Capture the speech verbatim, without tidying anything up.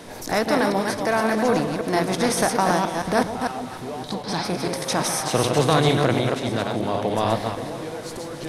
A je to nemoc, která nebolí. Ne vždy se ale dá to zachytit včas. S rozpoznáním prvních příznaků má pomáhat